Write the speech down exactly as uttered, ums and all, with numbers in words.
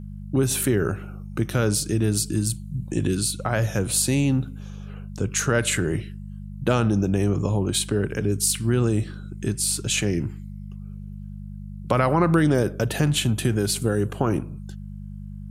with fear, because it is is it is I have seen the treachery done in the name of the Holy Spirit, and it's really it's a shame. But I want to bring that attention to this very point.